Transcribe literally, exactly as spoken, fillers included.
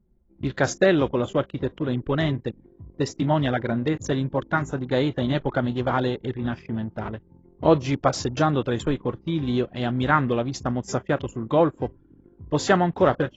Il castello, con la sua architettura imponente, testimonia la grandezza e l'importanza di Gaeta in epoca medievale e rinascimentale. Oggi, passeggiando tra i suoi cortili e ammirando la vista mozzafiato sul golfo, possiamo ancora percepire